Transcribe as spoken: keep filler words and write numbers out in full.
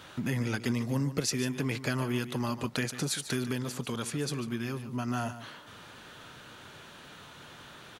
en la que ningún presidente mexicano había tomado protestas. Si ustedes ven las fotografías o los videos, van a